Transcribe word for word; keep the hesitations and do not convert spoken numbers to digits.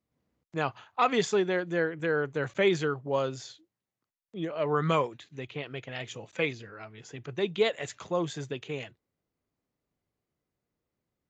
Now, obviously, their their their their phaser was, you know, a remote. They can't make an actual phaser, obviously, but they get as close as they can.